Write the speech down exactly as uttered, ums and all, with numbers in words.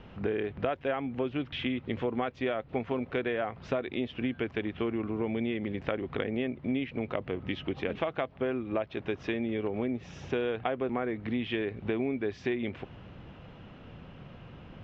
de date. Am văzut și informația conform căreia s-ar instrui pe teritoriul României militari ucrainieni, nici nu încap pe discuția. Fac apel la cetățenii români să aibă mare grijă de unde se informează